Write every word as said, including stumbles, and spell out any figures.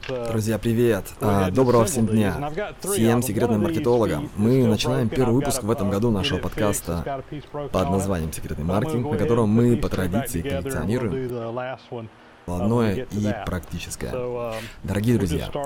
Друзья, привет! А, доброго всем дня! Всем секретным маркетологам. Мы начинаем первый выпуск в этом году нашего подкаста под названием «Секретный маркетинг», на котором мы по традиции коллекционируем плановое и практическое. Дорогие друзья,